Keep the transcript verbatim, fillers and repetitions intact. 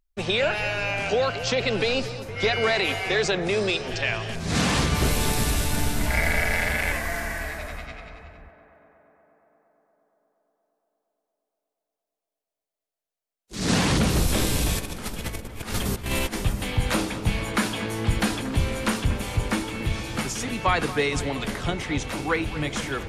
Here, pork, chicken, beef, get ready. There's a new meat in town. The city by the bay is one of the country's great mixture of